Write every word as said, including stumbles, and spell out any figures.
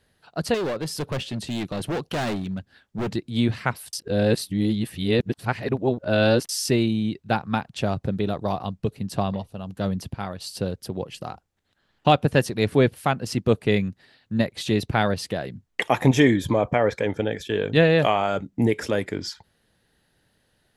I'll tell you what, this is a question to you guys. What game would you have to uh, see that matchup and be like, right, I'm booking time off and I'm going to Paris to, to watch that? Hypothetically, if we're fantasy booking next year's Paris game. I can choose my Paris game for next year. Yeah, yeah. Uh, Knicks Lakers.